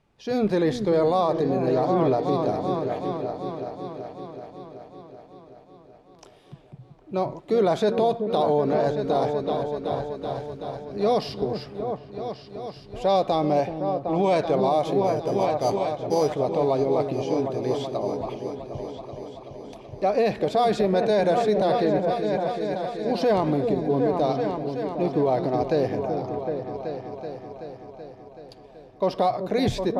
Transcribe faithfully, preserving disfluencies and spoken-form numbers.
Syntilistojen laatiminen ja ylläpitäminen. No kyllä se totta on, että joskus saatamme luetella asioita, vaikka voisivat olla jollakin syntilistalla. Ja ehkä saisimme tehdä sitäkin useamminkin kuin mitä nykyaikana tehdään. Koska kristitty